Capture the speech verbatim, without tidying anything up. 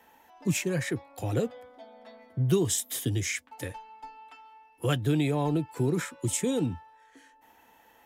uchrashib qolib, do'st tutinishibdi va dunyoni ko'rish uchun